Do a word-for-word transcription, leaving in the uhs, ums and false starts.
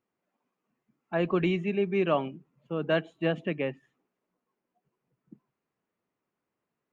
I could easily be wrong, so that's just a guess.